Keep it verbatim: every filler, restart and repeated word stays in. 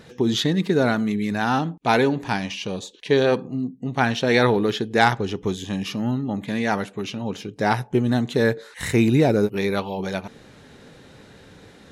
پوزیشنی که دارم میبینم برای اون پنج تاست که اون پنج تا اگر هولوش ده باشه پوزیشنشون، ممکنه یه اورج پوزیشن هولوش ده ببینم که خیلی عدد غیر قابل